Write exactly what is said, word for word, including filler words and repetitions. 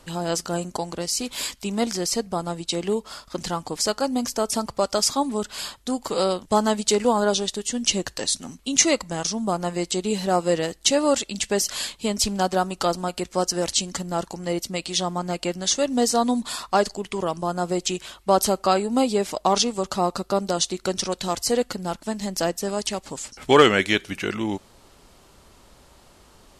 Հայազգային կոնգրեսի դիմել ձեզ հետ բանավիճելու խնդրանքով, սակայն մենք ստացանք պատասխան, որ դուք բանավիճելու անհրաժեշտություն չեք տեսնում։ Ինչու եք մերժում բանավեճերի հրավերը, չէ՞ որ ինչպես հենց հիմնադրամի կազմակերպված վերջին քննարկումներից մեկի ժամանակ էր նշվել, մեզանում այդ կուլտուրան բանավեճի բացակայում է եւ արժի, որ քաղաքական դաշտի կնճռոտ հարցերը քննարկվեն հենց այդ ձևաչափով։ Որևէ մեկի հետ վիճելու